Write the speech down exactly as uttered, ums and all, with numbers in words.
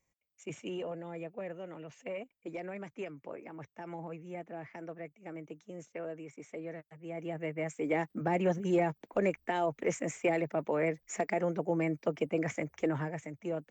Si sí o no hay acuerdo, no lo sé. Ya no hay más tiempo, digamos, estamos hoy día trabajando prácticamente quince o dieciséis horas diarias desde hace ya varios días conectados, presenciales, para poder sacar un documento que tenga que nos haga sentido a